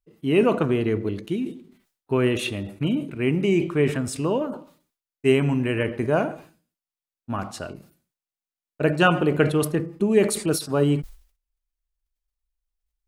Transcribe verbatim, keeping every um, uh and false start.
ఏదో ఒక వేరియబుల్‌కి కోఎఫిషియంట్‌ని రెండు ఈక్వేషన్స్‌లో సేమ్ ఉండేటట్టుగా మార్చాలి. ఫర్ ఎగ్జాంపుల్ ఇక్కడ చూస్తే టూ ఎక్స్ ప్లస్ వై